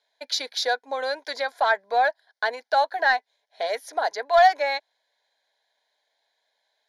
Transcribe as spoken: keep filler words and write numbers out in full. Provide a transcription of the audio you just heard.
एक शिक्षक म्हणून तुजें फाटबळ आनी तोखणाय हेंच म्हाजें बळगें.